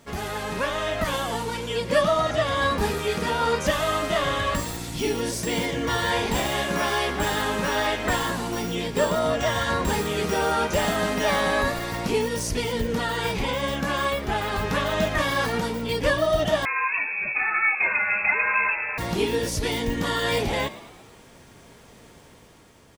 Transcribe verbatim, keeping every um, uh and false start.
Right round when you go down, when you go down, down. You spin my head right round, right round when you go down, when you go down, down. You spin my head right round, right round when you go down. You spin my head.